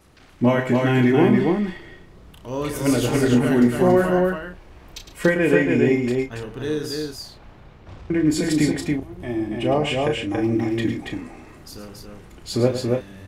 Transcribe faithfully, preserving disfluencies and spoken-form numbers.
Market ninety-one. Oh, it's one hundred forty-four. Freight at eighty-eight. I hope it is. one hundred sixty. And Josh at ninety-two. So, so. So that's that.